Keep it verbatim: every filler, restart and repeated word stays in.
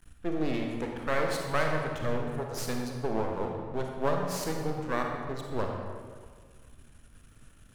believe that Christ might have atoned for the sins of the world with one single drop of his blood.